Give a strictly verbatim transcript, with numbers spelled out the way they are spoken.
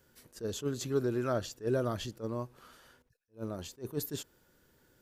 cioè, sono il ciclo delle nascite e la nascita, no? E la nascita. E queste